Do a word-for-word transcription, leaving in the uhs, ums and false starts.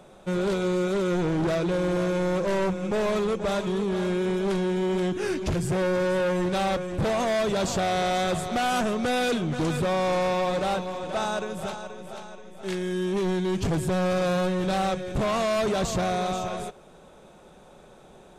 یا لأم البنین که زینب پایش از محمل گذارد بر زمین که زینب پایش از